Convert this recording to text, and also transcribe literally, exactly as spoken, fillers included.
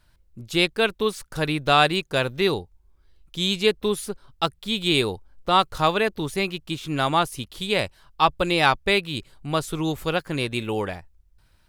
जेकर तुस खरीदारी करदे ओ की जे तुस अक्की गे ओ, तां खबरै तुसें गी किश नमां सिक्खियै अपने आपै गी मसरूफ रक्खने दी लोड़ ऐ।